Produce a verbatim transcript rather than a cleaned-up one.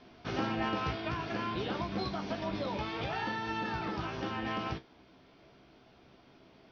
Y la puta se murió.